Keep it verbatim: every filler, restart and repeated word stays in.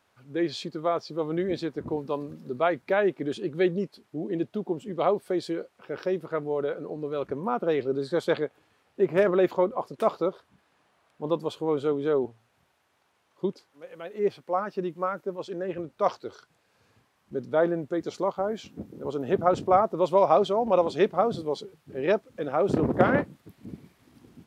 deze situatie waar we nu in zitten komt dan erbij kijken. Dus ik weet niet hoe in de toekomst überhaupt feesten gegeven gaan worden en onder welke maatregelen. Dus ik zou zeggen, ik herbeleef gewoon achtentachtig. Want dat was gewoon sowieso goed. Mijn eerste plaatje die ik maakte was in negenentachtig. Met Wijlen Peter Slaghuis. Dat was een hip house plaat. Dat was wel house al, maar dat was hip house. Dat was rap en house door elkaar.